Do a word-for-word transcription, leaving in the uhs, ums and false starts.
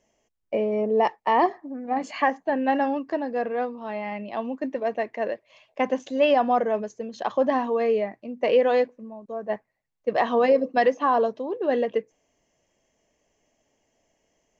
إيه لا، مش حاسة ان انا ممكن اجربها يعني، او ممكن تبقى ت- ك- كتسلية مرة بس، مش اخدها هواية. انت ايه رأيك في الموضوع ده؟ تبقى هواية بتمارسها على طول ولا تت...